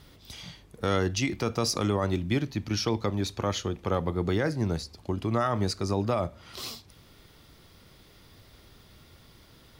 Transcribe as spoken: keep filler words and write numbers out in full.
Джи'та тас'алю аниль бир, ты пришел ко мне спрашивать про богобоязненность? Культу наам, я сказал да.